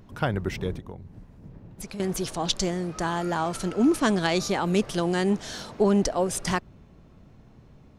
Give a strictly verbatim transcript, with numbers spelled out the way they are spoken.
keine Bestätigung. Sie können sich vorstellen, da laufen umfangreiche Ermittlungen und aus Takt